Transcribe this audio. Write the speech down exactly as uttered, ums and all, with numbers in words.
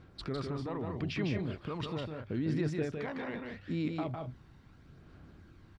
скоростную дорогу. Почему? Почему? Потому что везде стоят камеры, и